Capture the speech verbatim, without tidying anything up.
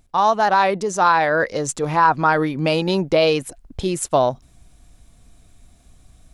All that I desire is to have my remaining days peaceful.